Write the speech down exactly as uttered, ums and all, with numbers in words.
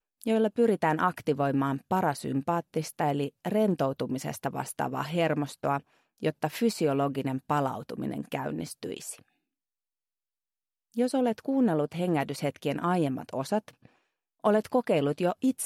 joilla pyritään aktivoimaan parasympaattista eli rentoutumisesta vastaavaa hermostoa, jotta fysiologinen palautuminen käynnistyisi. Jos olet kuunnellut hengähdyshetkien aiemmat osat, olet kokeillut jo itse